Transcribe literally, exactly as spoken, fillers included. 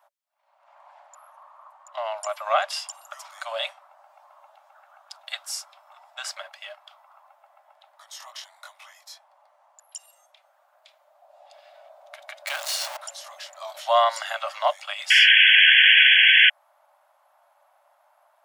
Alright, alright, let's get going. It's this map here. Construction complete. Good, good, good. Construction options. One hand of knot, please.